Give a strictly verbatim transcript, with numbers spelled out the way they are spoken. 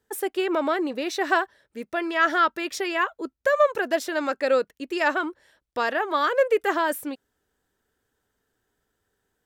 गतमासके मम निवेशः विपण्याः अपेक्षया उत्तमं प्रदर्शनम् अकरोत् इति अहं परमानन्दितः अस्मि।